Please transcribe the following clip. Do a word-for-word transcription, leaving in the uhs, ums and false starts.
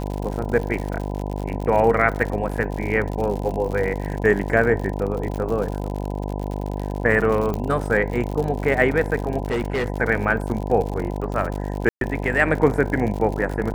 cosas de pizza y tú ahorraste como ese tiempo como de delicadeza y todo, y todo eso. Pero no sé, es como que hay veces como que hay que extremarse un poco y tú sabes, decir que déjame consentirme un poco y hacerme